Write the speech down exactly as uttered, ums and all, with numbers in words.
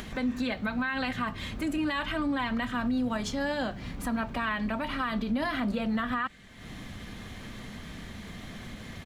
เป็นเกียรติมากๆเลยค่ะจริงๆแล้วทางโรงแรมนะคะมีวอยเชอร์สำหรับการรับประทานดินเนอร์อาหารเย็นนะคะ